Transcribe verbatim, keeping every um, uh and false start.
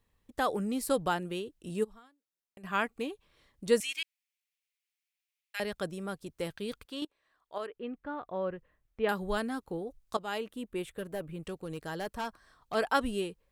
تا उन्नीस सौ बानवे यूहान लायनहार्ट ने जज़ीरे आसार क़दीमा की तहक़ीक़ की और इनका और तियाहुआना को क़बाइल की पेशकर्दा भिंटों को निकाला था और अब ये